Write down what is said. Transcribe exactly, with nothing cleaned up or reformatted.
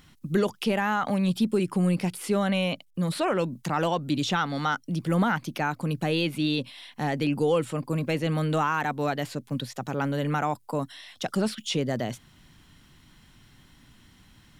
bloccherà ogni tipo di comunicazione non solo tra lobby, diciamo, ma diplomatica con i paesi eh, del Golfo, con i paesi del mondo arabo. Adesso appunto si sta parlando del Marocco. Cioè, cosa succede adesso?